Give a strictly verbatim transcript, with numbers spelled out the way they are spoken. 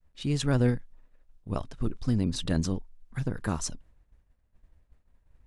She is rather, well, to put it plainly, Mister Denzel, rather a gossip.